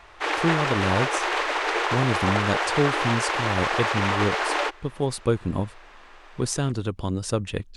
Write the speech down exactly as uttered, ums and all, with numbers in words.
Three other lads, one of them that tall thin squire Edmund Wilkes, before spoken of, were sounded upon the subject.